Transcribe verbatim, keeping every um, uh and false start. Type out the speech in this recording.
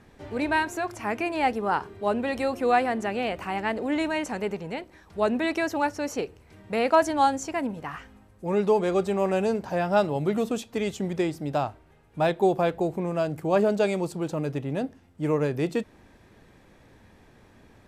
우리 마음속 작은 이야기와 원불교 교화 현장의 다양한 울림을 전해드리는 원불교 종합 소식 매거진원 시간입니다. 오늘도 매거진원에는 다양한 원불교 소식들이 준비되어 있습니다. 맑고 밝고 훈훈한 교화 현장의 모습을 전해드리는 일월의 넷째